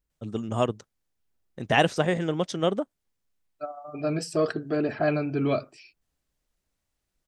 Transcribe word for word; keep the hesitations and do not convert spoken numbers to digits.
النهارده. انت عارف صحيح ان الماتش النهارده؟ ده لسه واخد بالي حالا دلوقتي.